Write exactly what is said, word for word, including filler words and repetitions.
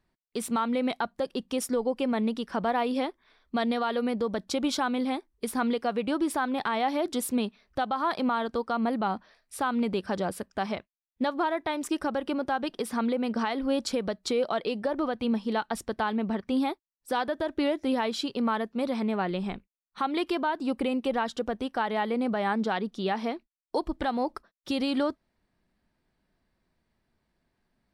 इस मामले में अब तक इक्कीस लोगों के मरने की खबर आई है। मरने वालों में दो बच्चे भी शामिल हैं। इस हमले का वीडियो भी सामने आया है जिसमें तबाह इमारतों का मलबा सामने देखा जा सकता है। नवभारत टाइम्स की खबर के मुताबिक इस हमले में घायल हुए छह बच्चे और एक गर्भवती महिला अस्पताल में भर्ती हैं। ज्यादातर पीड़ित रिहायशी इमारत में रहने वाले हैं। हमले के बाद यूक्रेन के राष्ट्रपति कार्यालय ने बयान जारी किया है। उप प्रमुख किरिलो